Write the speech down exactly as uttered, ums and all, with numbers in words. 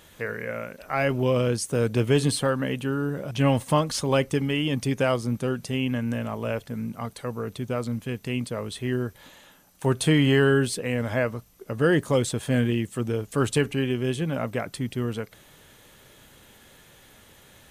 area. I was the Division Sergeant Major. General Funk selected me in two thousand thirteen, and then I left in October of two thousand fifteen, so I was here for two years, and I have a, a very close affinity for the first Infantry Division. I've got two tours of